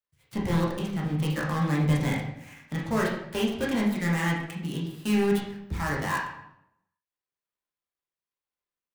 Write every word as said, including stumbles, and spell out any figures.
to build a seven-figure online business. And of course, Facebook and Instagram ads can be a huge part of that.